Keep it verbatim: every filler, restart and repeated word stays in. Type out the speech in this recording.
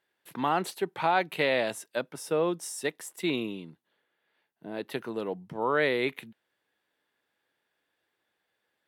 Monster Podcast, episode sixteen. I took a little break.